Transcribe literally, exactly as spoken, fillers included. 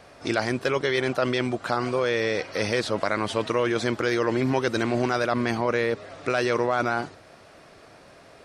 Y la gente lo que vienen también buscando es, es eso. Para nosotros, yo siempre digo lo mismo, que tenemos una de las mejores playas urbanas